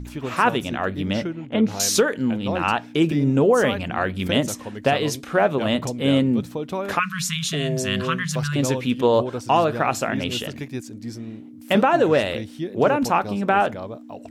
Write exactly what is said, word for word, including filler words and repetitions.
having an argument, and certainly not ignoring an argument that is prevalent in conversations and hundreds of millions of people all across our nation. And by the way, what I'm talking about